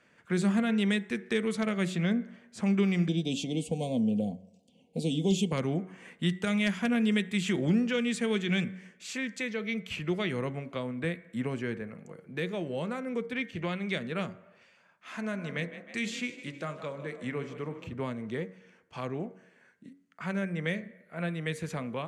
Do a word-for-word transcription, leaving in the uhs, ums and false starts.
그래서 하나님의 뜻대로 살아가시는 성도님들이 되시기를 소망합니다. 그래서 이것이 바로 이 땅에 하나님의 뜻이 온전히 세워지는 실제적인 기도가 여러분 가운데 이루어져야 되는 거예요. 내가 원하는 것들을 기도하는 게 아니라 하나님의 뜻이 이 땅 가운데 이루어지도록 기도하는 게 바로 하나님의, 하나님의 세상과